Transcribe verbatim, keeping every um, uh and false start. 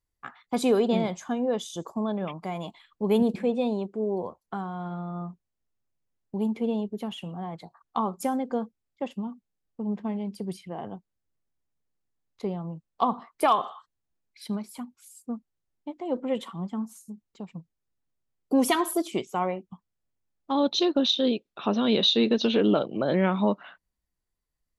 它是有一点点穿越时空的那种概念。我给你推荐一部，呃，我给你推荐一部叫什么来着？哦，叫那个叫什么？我怎么突然间记不起来了？真要命！哦，叫什么相思？哎，但又不是长相思，叫什么？古相思曲 ，sorry。哦，这个是好像也是一个就是冷门，然后